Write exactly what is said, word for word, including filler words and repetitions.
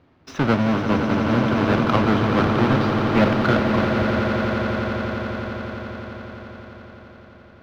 Vista de murs del conjunt trobem altres obertures d'època gòtica.